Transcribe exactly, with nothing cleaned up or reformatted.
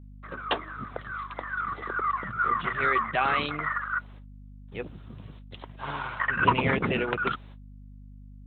Did you hear it dying? Yep. I'm getting irritated with this